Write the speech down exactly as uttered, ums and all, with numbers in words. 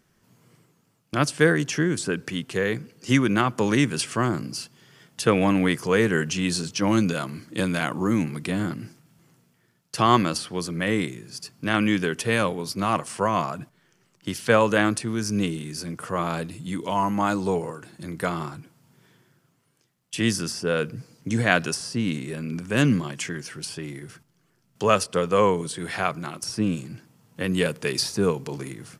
That's very true, said P K. He would not believe his friends, till one week later Jesus joined them in that room again. Thomas was amazed, now knew their tale was not a fraud. He fell down to his knees and cried, "You are my Lord and God." Jesus said, "You had to see and then my truth receive. Blessed are those who have not seen, and yet they still believe."